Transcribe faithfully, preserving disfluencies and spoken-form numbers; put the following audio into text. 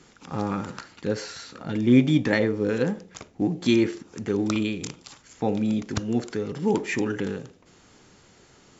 uh there's a lady driver who gave the way for me to move the road shoulder